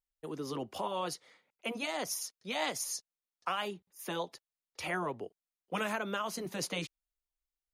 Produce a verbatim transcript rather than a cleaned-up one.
with his little paws. And yes, yes, I felt terrible. When I had a mouse infestation